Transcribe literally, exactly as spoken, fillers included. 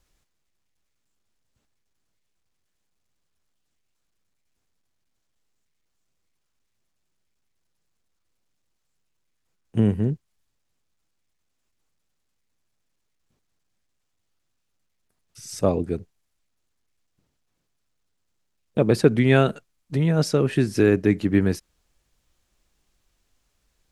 Hı hı. Salgın. Ya mesela dünya Dünya Savaşı Z'de gibi mesela